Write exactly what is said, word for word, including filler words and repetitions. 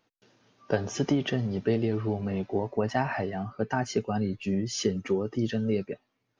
本次地震已被列入美国国家海洋和大气管理局显着地震列表。